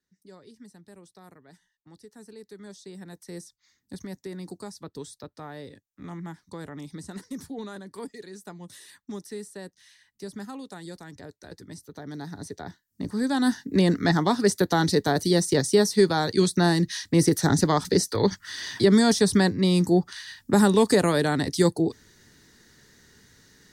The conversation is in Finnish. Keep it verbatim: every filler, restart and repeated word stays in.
Joo, ihmisen perustarve. Mutta sittenhän se liittyy myös siihen, että siis jos miettii niinku kasvatusta tai, no mä koiran ihmisenä niin puhun aina koirista, mutta mut siis se, että jos me halutaan jotain käyttäytymistä tai me nähdään sitä niinku hyvänä, niin mehän vahvistetaan sitä, että jes, jes, jes, hyvä, just näin, niin sittenhän se vahvistuu. Ja myös jos me niinku vähän lokeroidaan, että joku